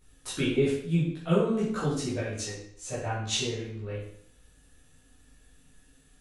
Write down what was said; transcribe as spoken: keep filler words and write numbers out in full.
"Tubby, if you'd only cultivate it," said Anne cheeringly.